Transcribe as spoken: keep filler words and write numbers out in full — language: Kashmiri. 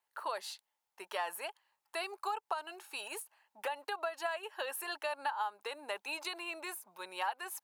خۄش تکیاز تٔمۍ کوٚر پنن فیس گھنٹہٕ بجایہ حٲصل کرنہٕ آمتٮ۪ن نتیجن ہٕنٛدس بنیادس